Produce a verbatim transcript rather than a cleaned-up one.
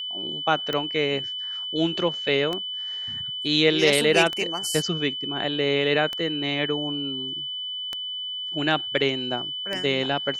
un patrón que es un trofeo. Y el Y de de él sus era te- de víctimas, sus víctimas. El de él era tener un, una prenda de prenda. la